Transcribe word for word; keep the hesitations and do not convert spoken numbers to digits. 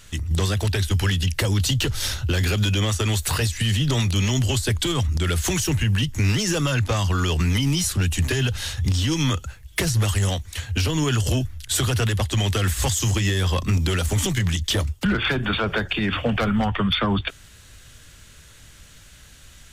Dans un contexte politique chaotique, la grève de demain s'annonce très suivie dans de nombreux secteurs de la fonction publique, mise à mal par leur ministre de tutelle, Guillaume Kasbarian. Jean-Noël Roux, secrétaire départemental force ouvrière de la fonction publique. Le fait de s'attaquer frontalement comme ça au